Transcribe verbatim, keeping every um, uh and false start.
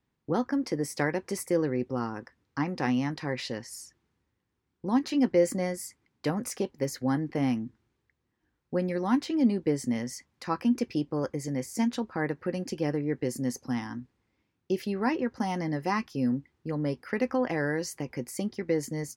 Welcome to the Startup Distillery blog. I'm Diane Tarshis. Launching a business, don't skip this one thing. When you're launching a new business, talking to people is an essential part of putting together your business plan. If you write your plan in a vacuum, you'll make critical errors that could sink your business